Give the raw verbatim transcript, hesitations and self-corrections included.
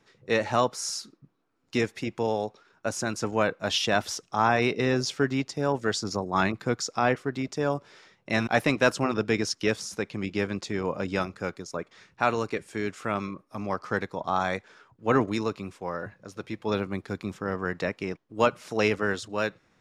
It helps give people a sense of what a chef's eye is for detail versus a line cook's eye for detail. And I think that's one of the biggest gifts that can be given to a young cook is like how to look at food from a more critical eye. What are we looking for as the people that have been cooking for over a decade? What flavors, what